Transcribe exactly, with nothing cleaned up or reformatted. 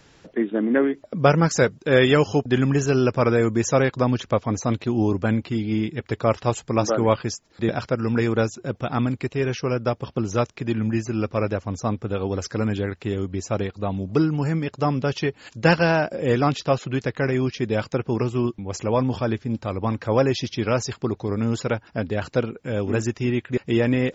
زمینه وي. برمک صاحب یو خوب د لومړي ځل لپاره د یو بې ساري اقدام چې په افغانستان کې اوربند کېږي ابتکار تاسو په لاس کې واخیست. د اختر لومړۍ ورځ په امن کې تېره شوله. دا په خپل ذات کې د لومړي ځل لپاره د افغانستان په دغه ولس کلنه جګړه کې یو بې ساري اقدام و. بل مهم اقدام دا چې دغه اعلان چې تاسو دوی ته کړی و چې د اختر په ورځو وسلوال مخالفین طالبان کولی شي چې راسي خپلو کورنیو سره د اختر ورځې تېرې کړي، یعنې